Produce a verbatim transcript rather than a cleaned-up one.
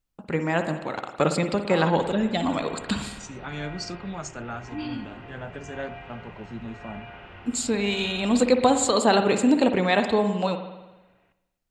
la primera temporada, pero siento que las otras ya no me gustan. Sí, a mí me gustó como hasta la segunda. Ya la tercera tampoco fui muy fan. Sí, no sé qué pasó, o sea, la, pri- siento que la primera estuvo muy